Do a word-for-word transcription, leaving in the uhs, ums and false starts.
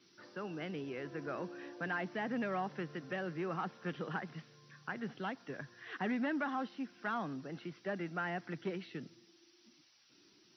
So many years ago, when I sat in her office at Bellevue Hospital, I just, I disliked her. I remember how she frowned when she studied my application.